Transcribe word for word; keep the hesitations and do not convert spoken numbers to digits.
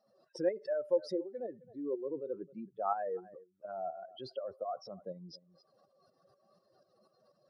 Tonight, uh, folks, here we're going to do a little bit of a deep dive, uh, just our thoughts on things.